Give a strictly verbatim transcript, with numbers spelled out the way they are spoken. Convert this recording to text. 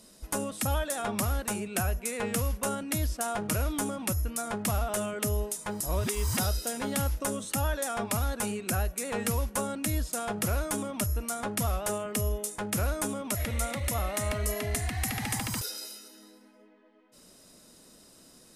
ओ साल्या मारी लागे ओ बनिसा ब्रह्म मत ना पालो। होरी सातनिया तो साल्या मारी लागे ओ बनिसा ब्रह्म मत ना पालो, ब्रह्म मत ना पालो।